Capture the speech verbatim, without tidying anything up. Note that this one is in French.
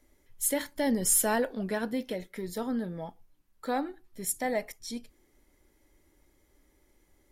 Certaines salles ont gardé quelques ornements, comme des stalactites.